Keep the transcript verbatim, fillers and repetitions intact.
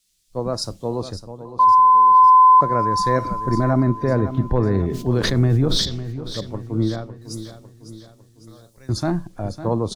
todas, a todos y a todos. Agradecer primeramente al equipo de U D G Medios la oportunidad de prensa, a todos los